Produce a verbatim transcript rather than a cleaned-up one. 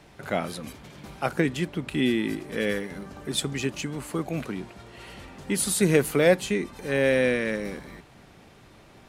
casa. Acredito que é, esse objetivo foi cumprido. Isso se reflete é,